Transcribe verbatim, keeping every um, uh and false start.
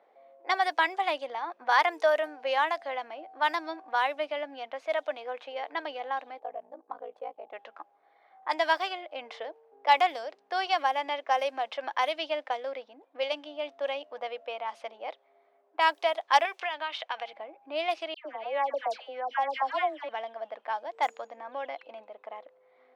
நமது பண்பலையில் வாரந்தோறும் வியாழக்கிழமை வனமும் வாழ்விகளும் என்ற சிறப்பு நிகழ்ச்சியை நம்ம எல்லாருமே தொடர்ந்து மகிழ்ச்சியாக கேட்டுட்ருக்கோம். அந்த வகையில் இன்று கடலூர் தூய வளனர் கலை மற்றும் அறிவியல் கல்லூரியின் விலங்கியல் துறை உதவி பேராசிரியர் டாக்டர் அருள் பிரகாஷ் அவர்கள் நீலகிரி வரையாடு பற்றிய பல தகவல்களை வழங்குவதற்காக தற்போது நம்மோடு இணைந்திருக்கிறார்.